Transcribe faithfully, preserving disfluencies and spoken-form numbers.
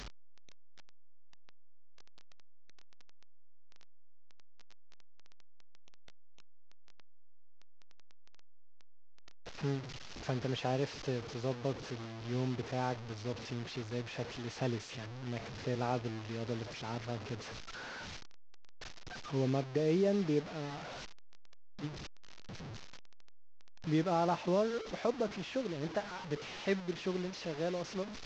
مم. فانت مش عارف ت- تظبط اليوم بتاعك بالظبط يمشي ازاي بشكل سلس، يعني انك تلعب الرياضة اللي بتلعبها وكده. هو مبدئيا بيبقى بيبقى على حوار حبك للشغل، يعني انت بتحب الشغل اللي انت شغاله اصلا.